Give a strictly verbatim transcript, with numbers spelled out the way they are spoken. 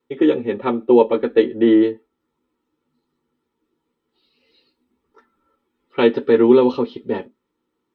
นี่ก็ยังเห็นทำตัวปกติดีใครจะไปรู้แล้วว่าเขาคิดแบบ